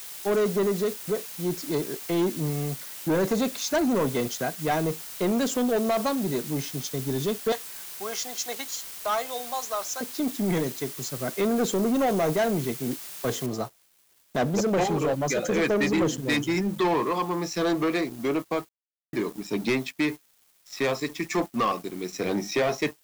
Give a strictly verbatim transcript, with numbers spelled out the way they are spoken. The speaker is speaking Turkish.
oraya gelecek ve e, e, yönetecek kişiler yine o gençler. Yani eninde sonunda onlardan biri bu işin içine girecek ve bu işin içine hiç dahil olmazlarsa kim kim yönetecek bu sefer? Eninde sonunda yine onlar gelmeyecek mi başımıza? Yani bizim başımız doğru. olmazsa ya, çocuklarımızın evet, dediğin, başımız olacak. Dediğin doğru ama mesela böyle böyle fark yok. Mesela genç bir siyasetçi çok nadir mesela. Hani siyaset